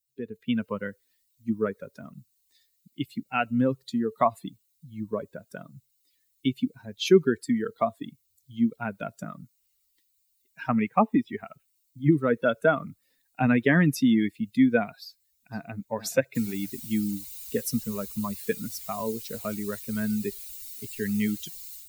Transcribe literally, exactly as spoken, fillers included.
bit of peanut butter, you write that down. If you add milk to your coffee, you write that down. If you add sugar to your coffee, you add that down. How many coffees you have, you write that down. And I guarantee you, if you do that, and or secondly, that you get something like MyFitnessPal, which I highly recommend if, if you're new to